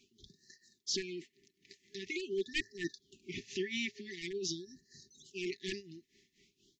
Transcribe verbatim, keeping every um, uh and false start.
So I think I'm looking at like three, four hours in, and I'm